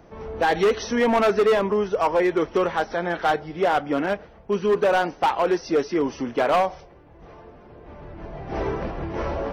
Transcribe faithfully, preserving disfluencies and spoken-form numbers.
در یک سوی مناظره امروز آقای دکتر حسن قدیری ابیانه حضور دارند، فعال سیاسی اصولگرا.